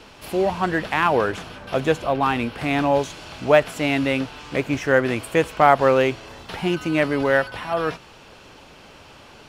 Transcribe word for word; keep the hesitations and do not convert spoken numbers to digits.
four hundred hours of just aligning panels, wet sanding, making sure everything fits properly, painting everywhere, powder.